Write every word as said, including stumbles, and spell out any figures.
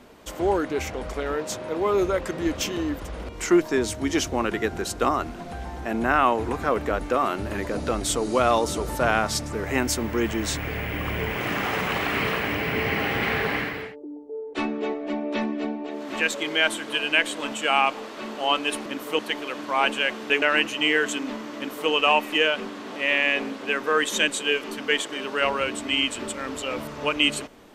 For additional clearance and whether that could be achieved. Truth is, we just wanted to get this done. And now, look how it got done, and it got done so well, so fast. They're handsome bridges. Jet Ski Master did an excellent job on this particular project. They are engineers in, in Philadelphia, and they're very sensitive to basically the railroad's needs in terms of what needs to